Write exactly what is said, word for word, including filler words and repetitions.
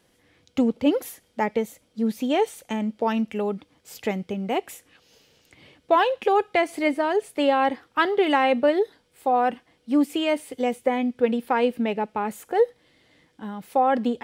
two things, that is U C S and point load strength index. Point load test results, they are unreliable for U C S less than twenty-five megapascal uh, for the